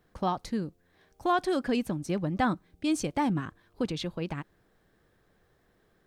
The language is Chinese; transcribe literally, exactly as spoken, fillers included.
Clause two Clause two 可以总结文档、编写代码，或者是回答